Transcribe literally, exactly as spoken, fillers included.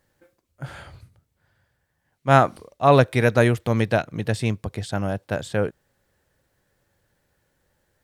Mä allekirjoitan just tuon, mitä, mitä Simppakin sanoi, että se